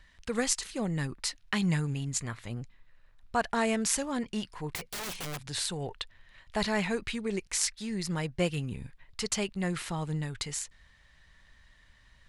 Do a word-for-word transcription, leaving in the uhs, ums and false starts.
The rest of your note I know means nothing, but I am so unequal to anything of the sort that I hope you will excuse my begging you to take no farther notice.